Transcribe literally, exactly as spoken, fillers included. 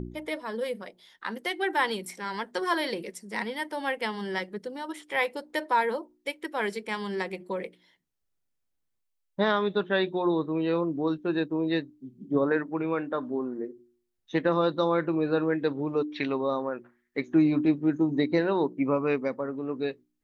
খেতে ভালোই হয়। আমি তো একবার বানিয়েছিলাম, আমার তো ভালোই লেগেছে, জানি না তোমার কেমন লাগবে, তুমি অবশ্য ট্রাই করতে পারো, দেখতে পারো যে কেমন লাগে করে। হ্যাঁ, আমি তো ট্রাই করবো। তুমি যখন বলছো যে তুমি যে জলের পরিমাণটা বললে, সেটা হয়তো আমার একটু মেজারমেন্টে ভুল হচ্ছিল, বা আমার একটু ইউটিউব ইউটিউব দেখে নেবো কিভাবে ব্যাপারগুলোকে